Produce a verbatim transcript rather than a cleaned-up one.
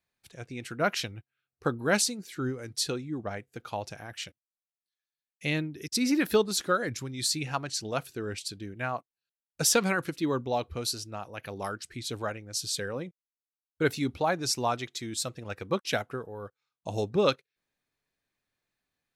at the introduction, progressing through until you write the call to action. And it's easy to feel discouraged when you see how much left there is to do. Now, a seven hundred fifty word blog post is not like a large piece of writing necessarily, but if you apply this logic to something like a book chapter or a whole book,